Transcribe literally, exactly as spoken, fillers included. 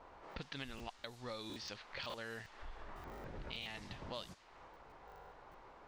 put them in a rows of color, and, well,